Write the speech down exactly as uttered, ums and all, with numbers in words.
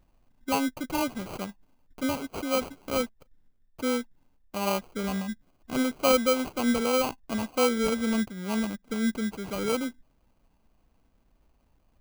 longitudinal, connected towards the first two uh, filament, and the third day from the lower, and a whole regiment of women acquaintances already.